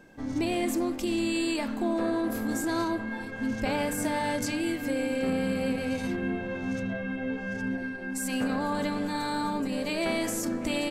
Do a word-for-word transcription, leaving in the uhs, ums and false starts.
Mesmo que a confusão me impeça de ver, Senhor, eu não mereço ter